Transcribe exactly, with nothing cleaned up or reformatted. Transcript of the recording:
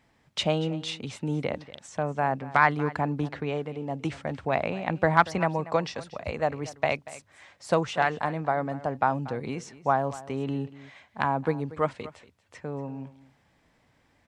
change is needed so that value can be created in a different way, and perhaps in a more conscious way that respects social and environmental boundaries while still uh, bringing profit to